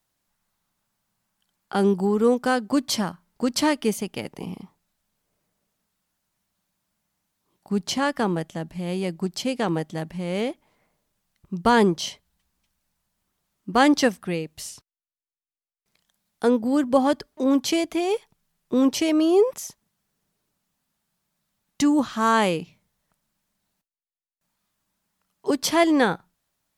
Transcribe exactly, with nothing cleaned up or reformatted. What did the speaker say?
अंगूरों का गुच्छा, गुच्छा किसे कहते हैं? गुच्छा का मतलब है या गुच्छे का मतलब है बंच, बंच ऑफ ग्रेप्स। अंगूर बहुत ऊंचे थे, ऊंचे मीन्स टू हाई। उछलना,